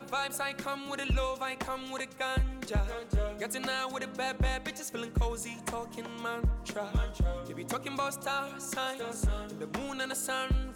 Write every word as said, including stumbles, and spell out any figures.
Vibes, I come with a love, I come with a ganja. ganja. Getting out with a bad, bad bitches, feeling cozy, talking mantra. mantra. You be talking about star signs, the moon and the sun.